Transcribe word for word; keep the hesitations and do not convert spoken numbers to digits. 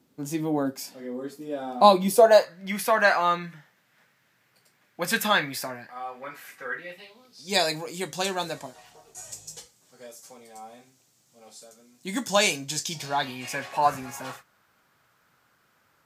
Let's see if it works. Okay, where's the, uh... Oh, you start at, you start at, um... What's the time you start at? Uh, one thirty, I think it was? Yeah, like, here, play around that part. Okay, that's twenty-nine. one oh seven. You could play it and just keep dragging instead of pausing and stuff.